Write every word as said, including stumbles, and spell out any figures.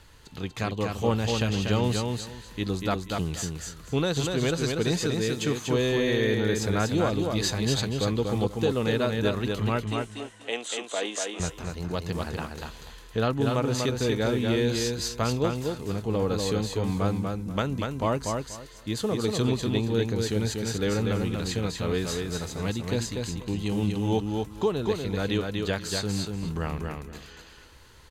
Ricardo Arjona, Shannon Jones, Jones y los Dap Kings. Kings. Una de sus Una primeras, de sus primeras experiencias, de hecho, fue en el escenario a los diez años, actuando como telonera de Ricky Martin en su país natal, en Guatemala. El álbum el más reciente de Gaby es Spangled, una colaboración con Van, Van, Bandy Parks, Parks, y es una colección multilingüe de canciones que celebran la migración a través de las Américas y que incluye un dúo con el legendario Jackson Browne.